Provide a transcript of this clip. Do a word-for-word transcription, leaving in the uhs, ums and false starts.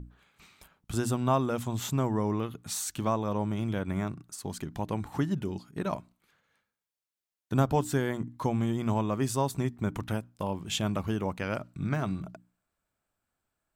Precis som Nalle från Snowroller skvallrade om i inledningen så ska vi prata om skidor idag. Den här poddserien kommer ju innehålla vissa avsnitt med porträtt av kända skidåkare, men